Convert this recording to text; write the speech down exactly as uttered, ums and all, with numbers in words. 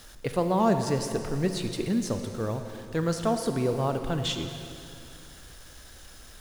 If a law exists that permits you to insult a girl, there must also be a law to punish you.